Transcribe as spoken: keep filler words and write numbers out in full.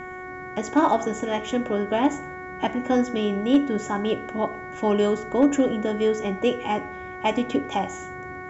As part of the selection process, applicants may need to submit portfolios, go through interviews and take aptitude tests.